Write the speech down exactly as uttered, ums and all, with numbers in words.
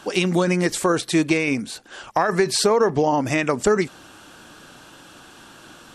in winning its first two games. Arvid Soderblom handled thirty.